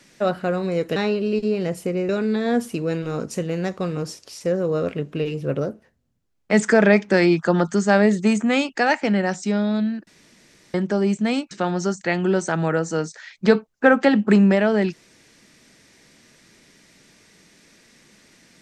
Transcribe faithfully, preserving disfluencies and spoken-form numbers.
Trabajaron medio con Miley en la serie de Jonas y bueno, Selena con los hechiceros de Waverly Place, ¿verdad? Es correcto, y como tú sabes, Disney, cada generación, evento Disney, famosos triángulos amorosos. Yo creo que el primero del